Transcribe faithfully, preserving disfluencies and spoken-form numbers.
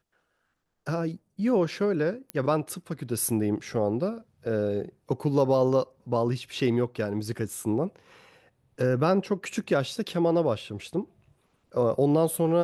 Ha, yo şöyle ya ben tıp fakültesindeyim şu anda. Ee, okulla bağlı bağlı hiçbir şeyim yok yani müzik açısından. Ee, ben çok küçük yaşta kemana başlamıştım. Ee, Ondan sonra